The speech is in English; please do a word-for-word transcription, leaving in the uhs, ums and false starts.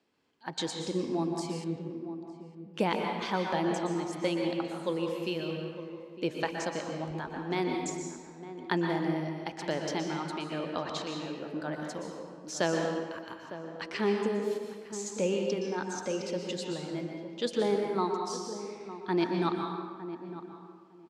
I just didn't want to get hell-bent on this thing and fully feel the effects of it and what that meant. And then an expert turn around to me and go, oh, actually, no, you haven't got it at all. So I, I kind of stayed in that state of just learning, just learning lots, and it not